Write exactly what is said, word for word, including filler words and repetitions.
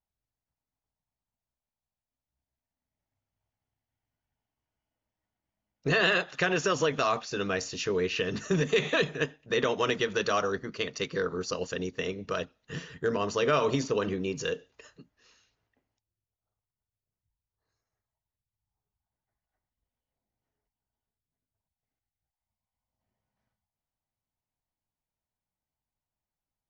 Kind of sounds like the opposite of my situation. They, they don't want to give the daughter who can't take care of herself anything, but your mom's like, oh, he's the one who needs it.